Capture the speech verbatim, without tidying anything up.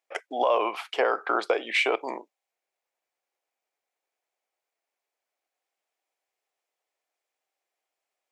love characters that you shouldn't.